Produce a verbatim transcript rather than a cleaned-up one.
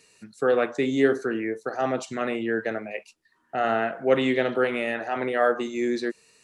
for like the year for you, for how much money you're going to make. Uh, what are you going to bring in? How many R V Us are